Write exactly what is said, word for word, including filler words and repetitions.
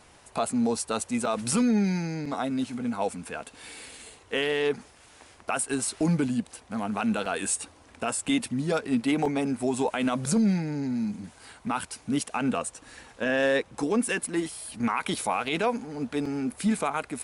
passen muss, dass dieser Bzum einen nicht über den Haufen fährt. Äh, das ist unbeliebt, wenn man Wanderer ist. Das geht mir in dem Moment, wo so einer Bzum macht, nicht anders. Äh, grundsätzlich mag ich Fahrräder und bin viel Fahrrad gefahren.